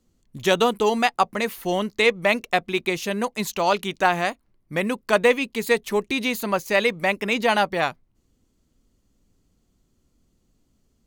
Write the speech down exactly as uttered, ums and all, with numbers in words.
ਜਦੋਂ ਤੋਂ ਮੈਂ ਆਪਣੇ ਫੋਨ 'ਤੇ ਬੈਂਕ ਐਪਲੀਕੇਸ਼ਨ ਨੂੰ ਇੰਸਟਾਲ ਕੀਤਾ ਹੈ, ਮੈਨੂੰ ਕਦੇ ਵੀ ਕਿਸੇ ਛੋਟੀ ਜਿਹੀ ਸਮੱਸਿਆ ਲਈ ਬੈਂਕ ਨਹੀਂ ਜਾਣਾ ਪਿਆ।